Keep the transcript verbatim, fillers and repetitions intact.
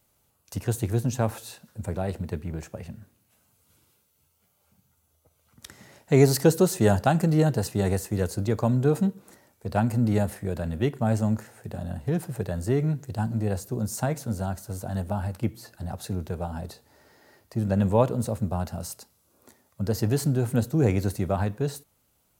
die christliche Wissenschaft im Vergleich mit der Bibel sprechen. Herr Jesus Christus, wir danken dir, dass wir jetzt wieder zu dir kommen dürfen. Wir danken dir für deine Wegweisung, für deine Hilfe, für deinen Segen. Wir danken dir, dass du uns zeigst und sagst, dass es eine Wahrheit gibt, eine absolute Wahrheit, die du in deinem Wort uns offenbart hast. Und dass wir wissen dürfen, dass du, Herr Jesus, die Wahrheit bist